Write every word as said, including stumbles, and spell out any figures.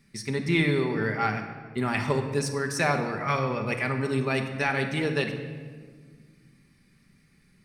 he's gonna do, or uh, you know, I hope this works out, or oh, like I don't really like that idea that